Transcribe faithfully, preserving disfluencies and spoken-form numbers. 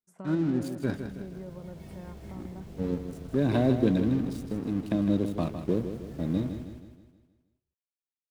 Yani Sanki işte. gibi geliyor bana bir taraftan da. Evet. Ya her dönemin işte imkânları farklı. Hani